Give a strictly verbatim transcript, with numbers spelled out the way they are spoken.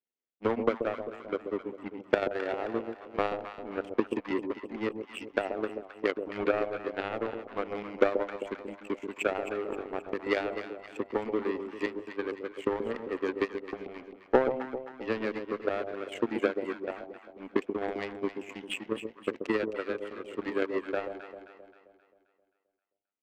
non basata sulla produttività reale, ma una specie di economia digitale che accumulava denaro ma non dava un servizio sociale o materiale secondo le esigenze delle persone e del bene comune. Poi bisogna ricordare la solidarietà in questo momento difficile, perché attraverso la solidarietà